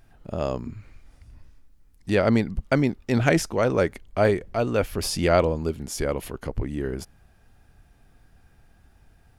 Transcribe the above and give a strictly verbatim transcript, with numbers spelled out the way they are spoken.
Um, yeah, I mean, I mean, in high school, I like, I, I left for Seattle and lived in Seattle for a couple of years.